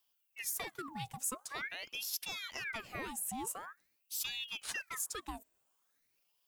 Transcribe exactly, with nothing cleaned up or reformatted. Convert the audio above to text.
The second week of September is still in the high season, so you promise to give